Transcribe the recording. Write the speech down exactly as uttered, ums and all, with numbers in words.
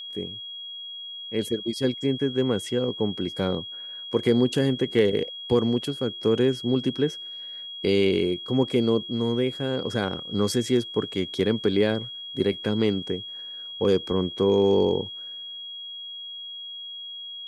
Sí. El servicio al cliente es demasiado complicado, porque hay mucha gente que por muchos factores múltiples, eh, como que no, no deja, o sea, no sé si es porque quieren pelear directamente o de pronto